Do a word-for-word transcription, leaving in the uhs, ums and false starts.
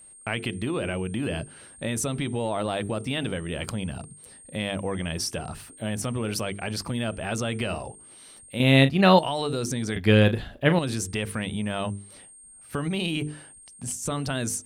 I could do it, I would do that. And some people are like, well, at the end of every day, I clean up and organize stuff. And some people are just like, I just clean up as I go. And, you know, all of those things are good. Everyone's just different, you know. For me, sometimes